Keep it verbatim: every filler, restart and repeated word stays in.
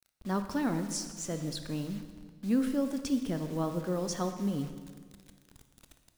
"Now, Clarence," said Miss Green, "you fill the tea kettle while the girls help me."